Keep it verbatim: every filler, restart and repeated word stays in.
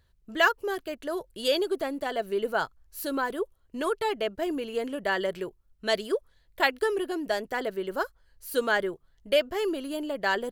Black మార్కెట్లో ఏనుగు దంతాల విలువ సుమారు నూట డబ్బై మిలియన్లు డాలర్లు మరియు ఖడ్గమృగం దంతాల విలువ సుమారు డబ్బై మిలియన్ల డాలర్లు.